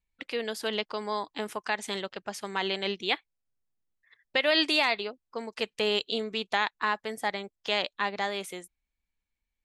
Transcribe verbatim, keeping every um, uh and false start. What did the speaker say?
porque uno suele como enfocarse en lo que pasó mal en el día, pero el diario como que te invita a pensar en qué agradeces